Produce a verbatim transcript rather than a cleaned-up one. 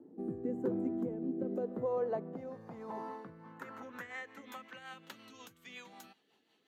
T'es sorti qu'aime, t'as pas de pôle, la piou piou. T'es promet, tout ma plat pour toute vie.